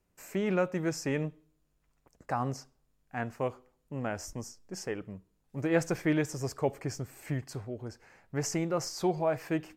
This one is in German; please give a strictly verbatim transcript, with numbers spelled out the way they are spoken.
Fehler, die wir sehen, ganz einfach und meistens dieselben. Und der erste Fehler ist, dass das Kopfkissen viel zu hoch ist. Wir sehen das so häufig